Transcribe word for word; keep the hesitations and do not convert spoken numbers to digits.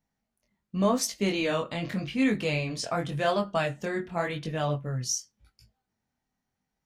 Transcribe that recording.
Most video and computer games are developed by third-party developers.